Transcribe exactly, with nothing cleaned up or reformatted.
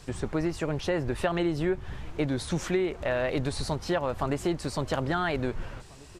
de se poser sur une chaise, de fermer les yeux et de souffler euh, et de se sentir, enfin d'essayer de se sentir bien et de